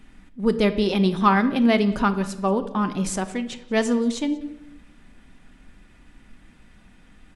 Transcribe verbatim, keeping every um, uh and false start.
Would there be any harm in letting Congress vote on a suffrage resolution?